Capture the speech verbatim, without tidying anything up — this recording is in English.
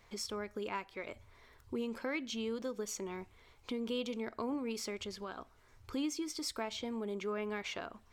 historically accurate. We encourage you, the listener, to engage in your own research as well. Please use discretion when enjoying our show.